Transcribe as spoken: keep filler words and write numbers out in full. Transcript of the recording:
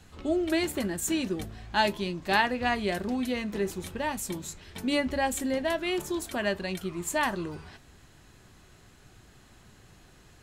un mes de nacido, a quien carga y arrulla entre sus brazos, mientras le da besos para tranquilizarlo.